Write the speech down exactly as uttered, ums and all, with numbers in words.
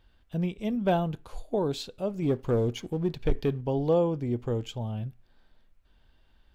And the inbound course of the approach will be depicted below the approach line.